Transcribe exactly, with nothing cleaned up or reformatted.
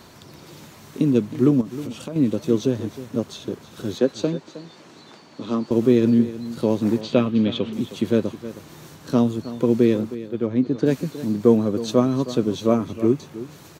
in de bloemen verschijnen. Dat wil zeggen dat ze gezet zijn. We gaan proberen nu, het gewas in dit stadium is of ietsje verder, gaan we ze proberen er doorheen te trekken. Want die bomen hebben het zwaar gehad, ze hebben zwaar gebloeid.